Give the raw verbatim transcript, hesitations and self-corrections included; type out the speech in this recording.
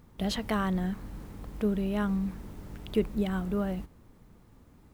ราชการนะดูหรือยังหยุดยาวด้วย